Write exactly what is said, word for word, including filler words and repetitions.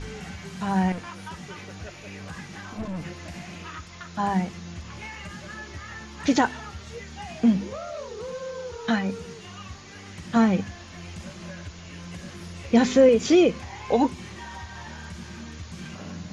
はい。うん。はい。ピザ。うん。はい。はい。安いし、お